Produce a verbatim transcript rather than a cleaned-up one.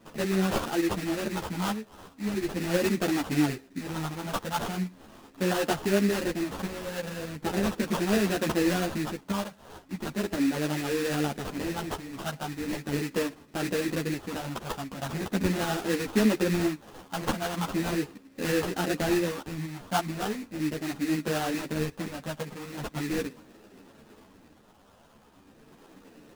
tenemos al diseñador nacional y al diseñador internacional. Y las personas que basan con la vocación de reconocer carreras profesionales ya consolidadas en el sector y que aportan valor añadido a la pasarela y visibilizar también el talento tanto dentro de la historia de nuestras canteras. En esta primera edición el premio al diseñador nacional eh, ha recaído en Juan Vidal, en reconocimiento a una trayectoria que ha contribuido a expandir